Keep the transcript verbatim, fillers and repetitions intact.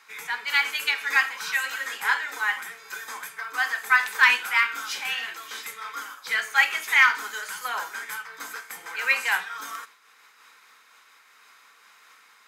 Something I think I forgot to show you in the other one was a front side back change. Just like it sounds, we'll do it slow. Here we go.